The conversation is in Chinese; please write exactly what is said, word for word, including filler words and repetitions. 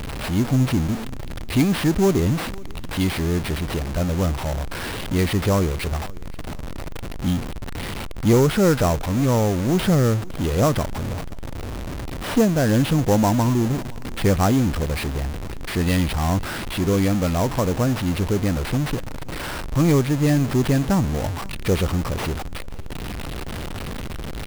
急功近利，平时多联系，即使只是简单的问候，也是交友之道。一，有事儿找朋友，无事儿也要找朋友。现代人生活忙忙碌碌，缺乏应酬的时间，时间一长，许多原本牢靠的关系就会变得松懈，朋友之间逐渐淡漠，这是很可惜的。